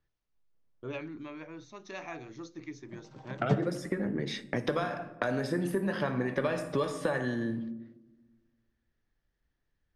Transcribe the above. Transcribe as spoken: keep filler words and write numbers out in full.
ما بيعمل ما بيحصلش اي حاجه، جاست كسب يا اسطى، فاهم؟ عادي بس كده ماشي. انت بقى انا سيبني سيبني اخمن، انت بقى عايز توسع ال...